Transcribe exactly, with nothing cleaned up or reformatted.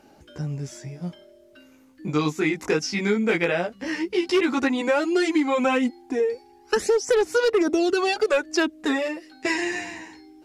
たんですよ。どうせいつか死ぬんだから、生きることに何の意味もないって。そしたら全てがどうでもよくなっちゃって。